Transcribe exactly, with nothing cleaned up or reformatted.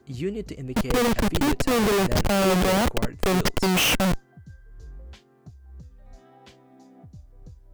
you need to indicate a video tag and then the required fields.